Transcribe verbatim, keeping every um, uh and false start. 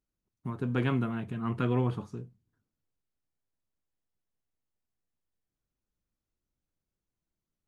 وهتبقى جامدة معاك يعني عن تجربة شخصية.